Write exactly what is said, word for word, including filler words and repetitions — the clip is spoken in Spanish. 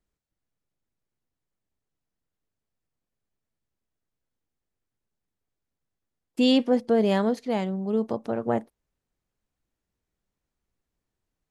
Sí, pues podríamos crear un grupo por WhatsApp.